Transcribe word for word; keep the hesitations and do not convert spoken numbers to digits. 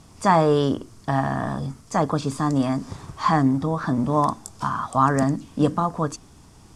在呃，在过去三年，很多很多啊华人，也包括